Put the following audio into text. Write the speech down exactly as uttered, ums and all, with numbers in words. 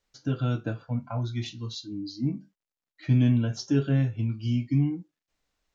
letztere davon ausgeschlossen sind, können letztere hingegen